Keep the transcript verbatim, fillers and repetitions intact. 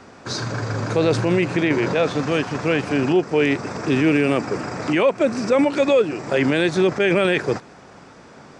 Kao da smo mi krivi. Ja sam dvojicu, trojicu izlupao i izjurio napolje. I opet samo kad dođu, a i mene će do pegla neko.